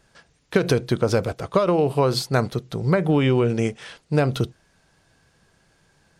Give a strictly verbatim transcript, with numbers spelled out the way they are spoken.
Kötöttük az ebet a karóhoz, nem tudtunk megújulni, nem tudtunk